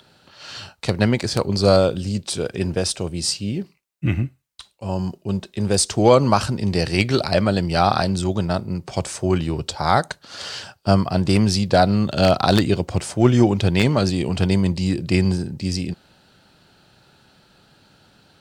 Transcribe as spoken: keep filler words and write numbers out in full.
Capnamic ist ja unser Lead-Investor V C. Mhm. Um, und Investoren machen in der Regel einmal im Jahr einen sogenannten Portfoliotag, ähm, an dem sie dann äh, alle ihre Portfolio-Unternehmen, also die Unternehmen, in die, denen, die sie